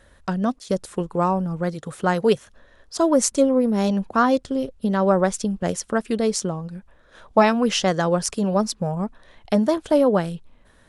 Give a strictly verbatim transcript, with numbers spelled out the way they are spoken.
are not yet full grown or ready to fly with, so we still remain quietly in our resting place for a few days longer, when we shed our skin once more and then fly away,